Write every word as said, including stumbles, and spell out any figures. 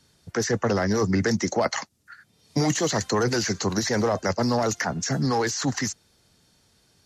P C para el año dos mil veinticuatro. Muchos actores del sector diciendo la plata no alcanza, no es suficiente